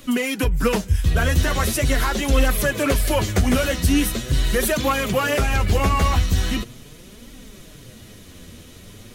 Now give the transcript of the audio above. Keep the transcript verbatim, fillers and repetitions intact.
made the blow. La letra va shake happy when you're friend to the foot. We know the G's. They say boy, boy, boy, boy.